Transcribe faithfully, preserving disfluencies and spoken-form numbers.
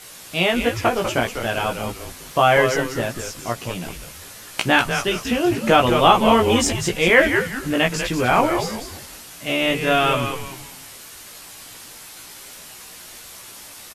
and the title track for that album, Fires and Deaths Arcana. Now, stay tuned, got a lot more music to air in the next two hours, and um,